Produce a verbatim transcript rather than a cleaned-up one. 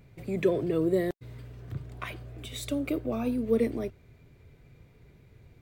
if you don't know them. I just don't get why you wouldn't like